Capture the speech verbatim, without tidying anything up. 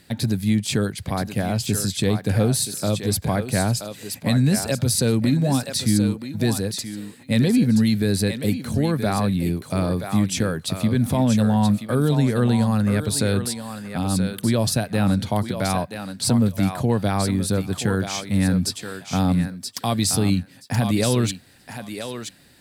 Back to the View Church podcast. This is Jake, the host of this podcast. And in this episode, we want to visit and maybe even revisit a core value of View Church. If you've been following along early, early on in the episodes, um, we all sat down and talked about some of the core values of the church, and um, obviously had the elders had the elders.